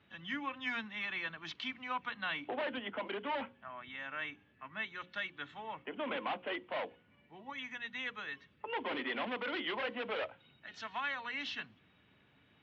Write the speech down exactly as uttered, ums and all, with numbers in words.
And you were new in the area and it was keeping you up at night. Well, why don't you come to the door? Oh, yeah, right. I've met your type before. You've not met my type, pal. Well, what are you going to do about it? I'm not going to do nothing about it. What are you going to do about it? It's a violation.